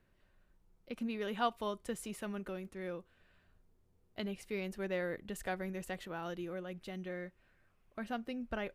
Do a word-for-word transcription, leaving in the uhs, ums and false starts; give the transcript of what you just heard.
it can be really helpful to see someone going through an experience where they're discovering their sexuality or like gender or something. But I